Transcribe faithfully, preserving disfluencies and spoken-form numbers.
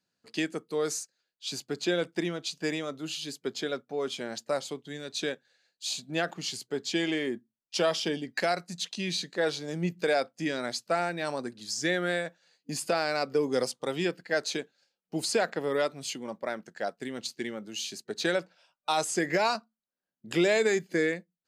пакета, т.е. ще спечелят трима-четирима души, ще спечелят повече неща, защото иначе ще, някой ще спечели чаша или картички, ще каже не ми трябва тия неща, няма да ги вземе и става една дълга разправия, така че по всяка вероятност ще го направим така. Трима-четирима души ще спечелят. А сега гледайте